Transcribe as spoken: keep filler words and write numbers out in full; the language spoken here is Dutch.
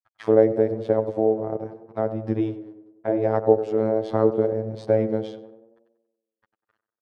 Verleent tegen dezelfde voorwaarden naar die drie. Uh, Jacobs, uh, Schouten en Stevens.